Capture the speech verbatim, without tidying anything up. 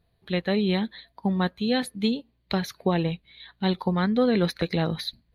completaría con Matías Di Pasquale al comando de los teclados.